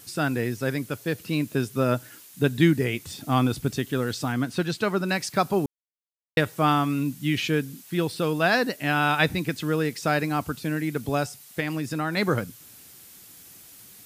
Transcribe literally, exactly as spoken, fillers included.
Sundays. I think the fifteenth is the, the due date on this particular assignment. So just over the next couple weeks, if um, you should feel so led, uh, I think it's a really exciting opportunity to bless families in our neighborhood.